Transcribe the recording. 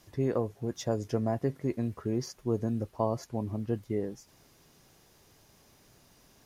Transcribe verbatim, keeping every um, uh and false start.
The popularity of which has dramatically increased within the past one hundred years.